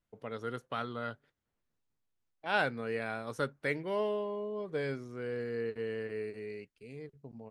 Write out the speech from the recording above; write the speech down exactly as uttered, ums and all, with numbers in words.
o para hacer espalda. Ah, no, ya, o sea, tengo desde, ¿qué? Como